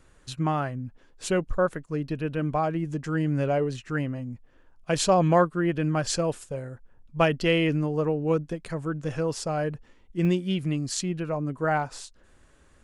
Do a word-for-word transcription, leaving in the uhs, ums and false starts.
was mine. So perfectly did it embody the dream that I was dreaming. I saw Marguerite and myself there, by day in the little wood that covered the hillside, in the evening seated on the grass,